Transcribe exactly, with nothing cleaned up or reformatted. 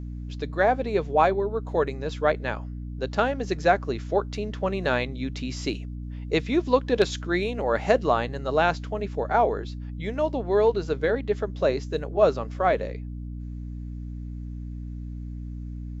The gravity of why we're recording this right now. The time is exactly fourteen twenty-nine U T C. If you've looked at a screen or a headline in the last twenty-four hours, you know the world is a very different place than it was on Friday.